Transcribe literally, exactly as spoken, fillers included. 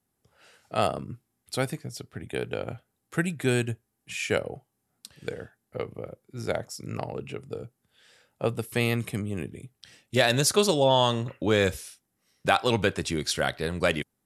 Um, so I think that's a pretty good, uh, pretty good show there of uh, Zach's knowledge of the of the fan community. Yeah, and this goes along with that little bit that you extracted. I'm glad you